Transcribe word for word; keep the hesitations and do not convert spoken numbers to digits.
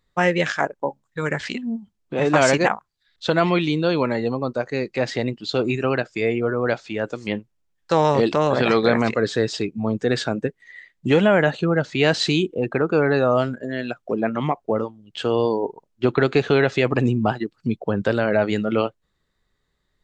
de viajar con geografía. Me Eh, La verdad que fascinaba. suena muy lindo y bueno, ya me contás que, que hacían incluso hidrografía y orografía también. Todo, El, todo eso es era lo que me geografía. parece sí, muy interesante. Yo la verdad geografía sí, eh, creo que haber dado en, en la escuela, no me acuerdo mucho. Yo creo que geografía aprendí más yo por mi cuenta, la verdad, viéndolo